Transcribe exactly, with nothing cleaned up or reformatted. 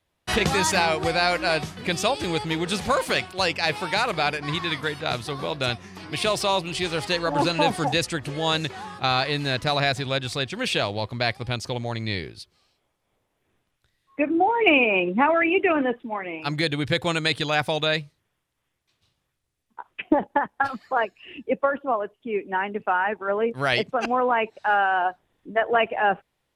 Pick this out without uh, consulting with me, which is perfect. Like, I forgot about it, and he did a great job, so well done. Michelle Salzman, she is our state representative for District one uh, in the Tallahassee legislature. Michelle, welcome back to the Pensacola Morning News. Good morning. How are you doing this morning? I'm good. Did we pick one to make you laugh all day? I'm like, yeah, first of all, it's cute. Nine to five, really? Right. It's more like, uh, that, like a